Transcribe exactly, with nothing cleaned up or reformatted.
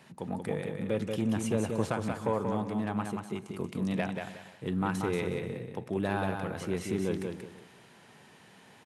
como que ver quién hacía las cosas mejor, ¿no? Quién era más estético, quién era el más eh, popular, por así decirlo, el que